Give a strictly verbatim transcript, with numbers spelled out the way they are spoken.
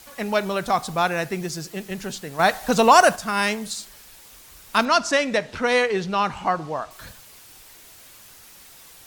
and what Miller talks about it, I think this is in- interesting, right? Because a lot of times, I'm not saying that prayer is not hard work.